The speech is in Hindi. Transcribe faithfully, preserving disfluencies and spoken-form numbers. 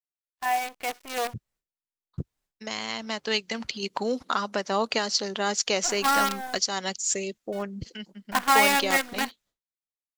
हाय, कैसी हो? मैं मैं तो एकदम ठीक हूँ। आप बताओ क्या चल रहा, आज कैसे एकदम हाँ। अचानक से फोन हाँ फोन यार, किया मैं, आपने। मैं